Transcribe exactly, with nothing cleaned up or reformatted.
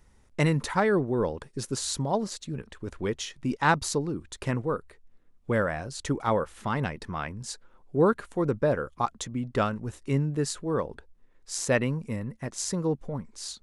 An entire world is the smallest unit with which the absolute can work, whereas to our finite minds, work for the better ought to be done within this world, setting in at single points.